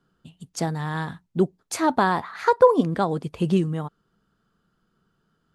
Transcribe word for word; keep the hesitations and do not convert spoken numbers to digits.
있잖아. 녹차밭 하동인가 어디 되게 유명한.